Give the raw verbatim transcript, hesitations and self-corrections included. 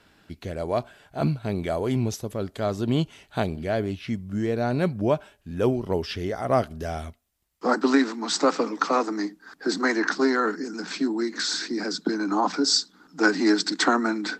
کەرەوە ئەم هەنگاوەی مستەفا کاظمی هەنگاوێکی بوێرانە بووە لەو ڕەوشەی عێراقدا. I believe Mustafa al-Kadhimi has made it clear in the few weeks he has been in office that he is determined